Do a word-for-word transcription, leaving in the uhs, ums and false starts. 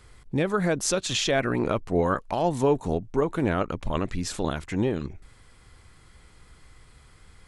Never had such a shattering uproar, all vocal, broken out upon a peaceful afternoon.